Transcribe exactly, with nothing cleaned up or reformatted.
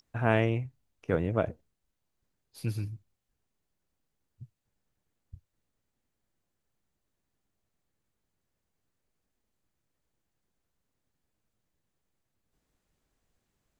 hay, kiểu như vậy.